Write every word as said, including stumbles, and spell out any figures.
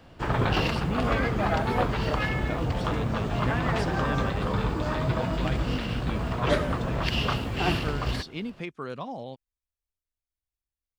Any paper at all